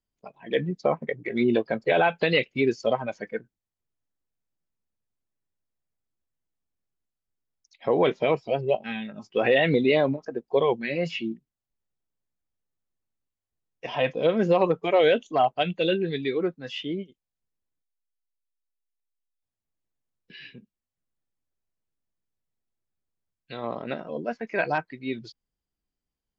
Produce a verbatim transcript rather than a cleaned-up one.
فالحاجات دي بصراحه كانت جميله، وكان في العاب تانية كتير الصراحه انا فاكرها. هو الفاول خلاص بقى، اصل هيعمل ايه؟ قام واخد الكرة وماشي. هيتقمص واخد الكرة ويطلع، فانت لازم اللي يقوله تمشيه. اه انا والله فاكر العاب كتير بس.